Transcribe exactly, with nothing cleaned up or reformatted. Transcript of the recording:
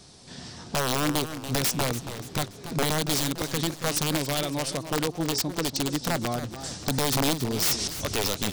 ao longo desse, da, melhor dizendo, para que a gente possa renovar a nosso acordo ou convenção coletiva de trabalho de dois mil e doze. Ok, Joaquim.